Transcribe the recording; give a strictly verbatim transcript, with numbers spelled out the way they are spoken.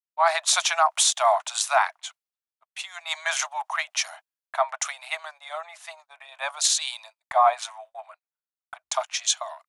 Why had such an upstart as that, a puny, miserable creature, come between him and the only thing that he had ever seen in the guise of a woman, could touch his heart?